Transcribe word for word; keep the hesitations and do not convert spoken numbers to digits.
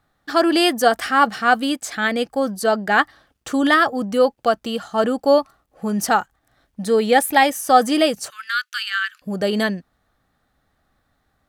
उनीहरूले जथाभावी छानेको जग्गा ठुला उद्योगपतिहरूको हुन्छ जो यसलाई सजिलै छोड्न तयार हुँदैनन्।